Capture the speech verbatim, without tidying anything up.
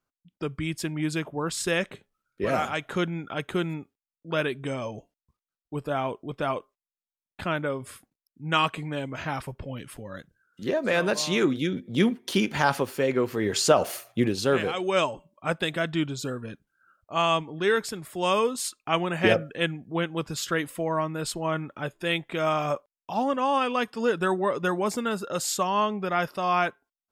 the beats and music were sick. Yeah, I, I couldn't I couldn't let it go without without kind of knocking them half a point for it. Yeah, man, so, that's um, you. You you keep half a Faygo for yourself. You deserve hey, it. I will. I think I do deserve it. Um, lyrics and flows, I went ahead yep. and went with a straight four on this one. I think uh, all in all, I liked the lyrics. There were there wasn't a, a song that I thought